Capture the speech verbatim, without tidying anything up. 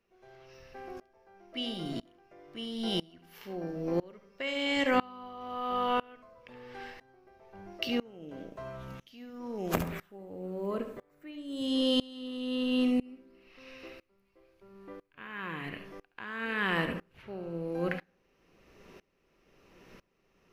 P. P for parrot. Q. Q for queen. R. R for